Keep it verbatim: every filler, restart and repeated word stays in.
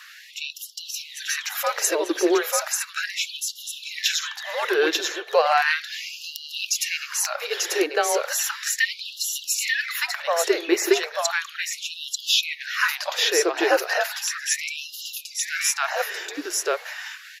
Focusing on the boring stuff. Just recorded, just replied. The entertaining stuff. Think about it, messaging that's going on. Oh shit, I have to do this stuff.